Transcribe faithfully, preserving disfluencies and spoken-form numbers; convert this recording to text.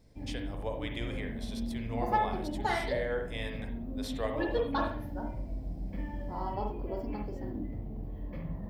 of what we do here. It's just to normalize, to share in the struggle of men. 아, 나도 그거 생각했었는데.